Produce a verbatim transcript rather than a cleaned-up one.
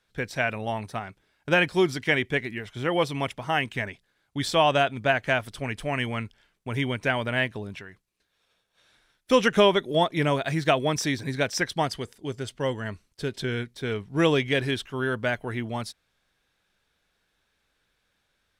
Pitt's had in a long time. And that includes the Kenny Pickett years because there wasn't much behind Kenny. We saw that in the back half of twenty twenty when, when he went down with an ankle injury. Phil Jurkovec, you know, he's got one season. He's got six months with, with this program to, to, to really get his career back where he wants.